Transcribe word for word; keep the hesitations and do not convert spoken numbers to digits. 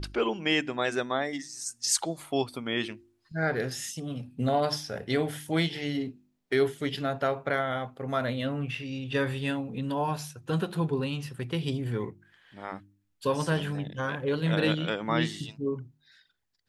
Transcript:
pelo medo, mas é mais desconforto mesmo. Cara, assim, nossa, eu fui de eu fui de Natal para o Maranhão de, de avião e nossa, tanta turbulência, foi terrível. Ah, Só vontade de sim, é, vomitar. Eu lembrei é, é, eu imagino. disso.